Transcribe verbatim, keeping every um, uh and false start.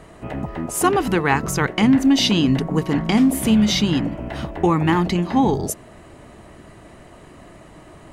Some of the racks are ends machined with an N C machine, or mounting holes